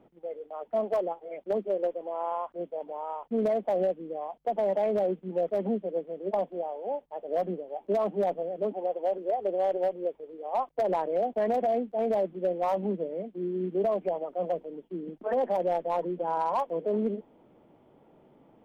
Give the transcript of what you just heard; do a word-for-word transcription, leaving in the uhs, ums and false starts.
ဒီဘက်မှာကန့်ကွက်လာတဲ့လုံးချုံလုံးသမားတွေပေါ်မှာဒီတိုင်းဆောင်ရွက်ပြီးတော့သက်ဆိုင်တိုင်းတိုင်းကြီးနဲ့တက်မှုဆိုတဲ့ဆိုလေးအောင်ရှိရကိုဒါသဘောတူတယ်ပေါ့လေးအောင်ရှိရဆိုရင်အလုံးစုံသဘောတူတယ်အလုံးစုံသဘောတူရဆိုပြီးတော့ဆက်လာတယ်ဆန်တဲ့တိုင်းတိုင်းတိုင်းကြီးနဲ့ငါးခုဆိုရင်ဒီလေးအောင်ရှိရမှာကန့်ကွက်ခြင်းမရှိဘူးဆိုတဲ့အခါကျဒါဒီဒါဟိုတမီး